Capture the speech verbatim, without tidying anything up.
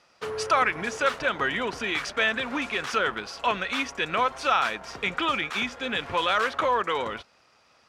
Starting this September, you'll see expanded weekend service on the east and north sides, including Eastern and Polaris corridors.